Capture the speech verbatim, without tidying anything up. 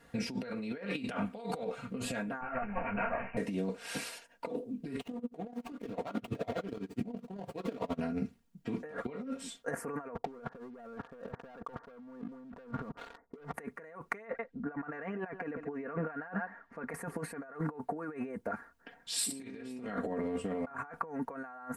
en super nivel y tampoco, o sea, nada, nada, nada, tío. De hecho, ¿cómo fue que lo ganan? Ahora que lo decimos, ¿cómo fue que lo ganan? ¿Tú te acuerdas? Eso era una locura, Sevilla, ese, ese arco fue muy, muy intenso. Este, creo que la manera en la que le pudieron ganar fue que se fusionaron Goku y Vegeta. Sí, y, de esto me acuerdo, es verdad. Ajá, con, con la danza